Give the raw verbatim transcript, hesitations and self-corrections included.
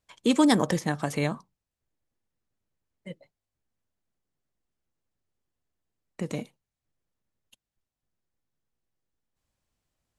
이 분야는 어떻게 생각하세요? 네네. 네네.